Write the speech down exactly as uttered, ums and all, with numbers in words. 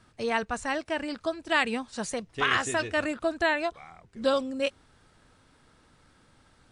Y al pasar el carril contrario, o sea, se sí, pasa sí, al sí, carril sí. contrario, wow, donde